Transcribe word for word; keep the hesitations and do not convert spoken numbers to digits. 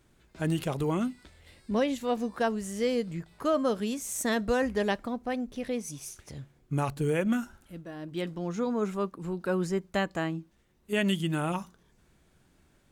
Annick Ardouin. Moi, je vais vous causer du Comoris, symbole de la campagne qui résiste. Marthe M. Eh bien, bien le bonjour, moi je vais vous causer de Tintin. Et Annie Guinard.